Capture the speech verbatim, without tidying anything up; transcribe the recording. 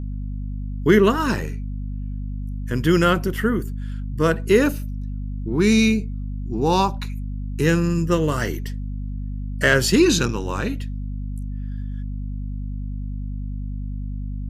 we lie and do not the truth. But if we walk in the light, as he's in the light,